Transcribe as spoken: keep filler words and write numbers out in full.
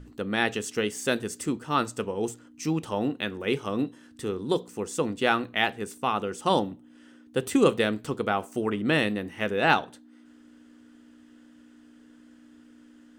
The magistrate sent his two constables, Zhu Tong and Lei Heng, to look for Song Jiang at his father's home. The two of them took about forty men and headed out.